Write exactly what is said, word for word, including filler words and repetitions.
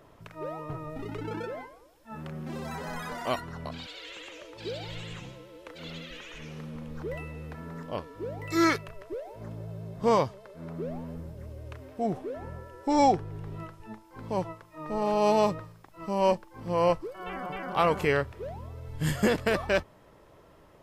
Oh. Oh. Oh. Huh. Ooh. Ooh. Oh. Oh. Oh. Oh. I don't care.